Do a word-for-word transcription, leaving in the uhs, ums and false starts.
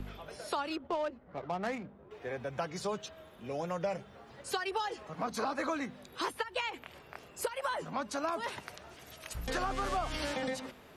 Sorry बोल। फरमा नहीं, तेरे दद्दा की सोच। Loan order. सॉरी बोल। फरमा चला दे गोली। हंसा क्या? सॉरी बोल। फरमा चला चला फरमा।